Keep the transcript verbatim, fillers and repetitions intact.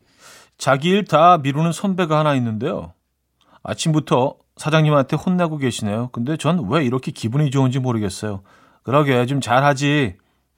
자기 일 다 미루는 선배가 하나 있는데요. 아침부터 사장님한테 혼나고 계시네요. 근데 전 왜 이렇게 기분이 좋은지 모르겠어요. 그러게 좀 잘하지.